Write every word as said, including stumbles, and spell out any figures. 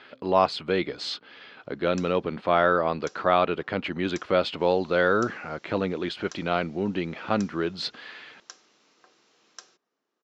Las Vegas. A gunman opened fire on the crowd at a country music festival there, uh, killing at least fifty-nine, wounding hundreds.